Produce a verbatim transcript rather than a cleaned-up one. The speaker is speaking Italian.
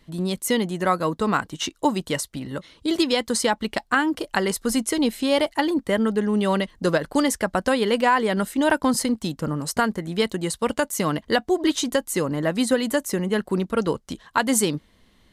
di iniezione di droga automatici o viti a spillo. Il divieto si applica anche alle esposizioni e fiere all'interno dell'Unione, dove alcune scappatoie legali hanno finora consentito, nonostante il divieto di esportazione, la pubblicizzazione e la visualizzazione di alcuni prodotti. Ad esempio,